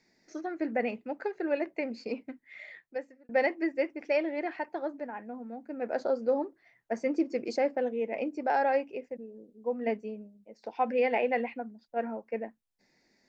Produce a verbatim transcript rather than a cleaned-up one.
خصوصًا في البنات، ممكن في الولاد تمشي بس في البنات بالذات بتلاقي الغيرة حتى غصبٍ عنهم، ممكن ما يبقاش قصدهم، بس أنتِ بتبقي شايفة الغيرة. أنتِ بقى رأيِك إيه في الجملة دي، إن الصحاب هي العيلة اللي إحنا بنختارها وكده؟